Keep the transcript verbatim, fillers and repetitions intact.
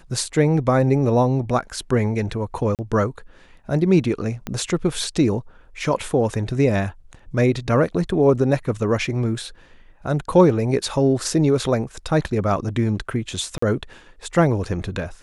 The string binding the long black spring into a coil broke, and immediately the strip of steel shot forth into the air, made directly toward the neck of the rushing moose, and coiling its whole sinuous length tightly about the doomed creature's throat, strangled him to death.